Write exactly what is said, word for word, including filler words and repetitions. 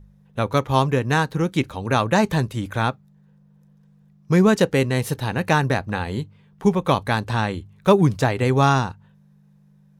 เราก็พร้อมเดินหน้าธุรกิจของเราได้ทันทีครับไม่ว่าจะเป็นในสถานการณ์แบบไหนผู้ประกอบการไทยก็อุ่นใจได้ว่า